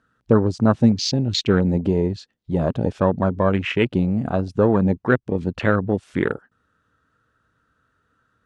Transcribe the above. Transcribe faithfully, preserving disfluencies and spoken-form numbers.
There was nothing sinister in the gaze, yet I felt my body shaking as though in the grip of a terrible fear.